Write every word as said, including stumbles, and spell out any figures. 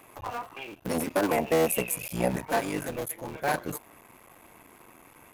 Principalmente se exigían detalles de los contratos